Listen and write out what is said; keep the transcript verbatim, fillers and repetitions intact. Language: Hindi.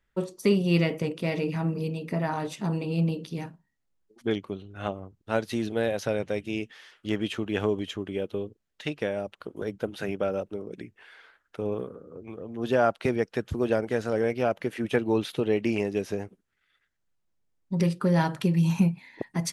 सोचते ये रहते हैं कि अरे हम ये नहीं करा, आज हमने ये नहीं किया। बिल्कुल हाँ, हर चीज में ऐसा रहता है कि ये भी छूट गया वो भी छूट गया। तो ठीक है, आपको एकदम सही बात आपने बोली। तो अ, मुझे आपके व्यक्तित्व को जान के ऐसा लग रहा है कि आपके फ्यूचर गोल्स तो रेडी हैं जैसे। बिल्कुल आपके भी हैं। अच्छा,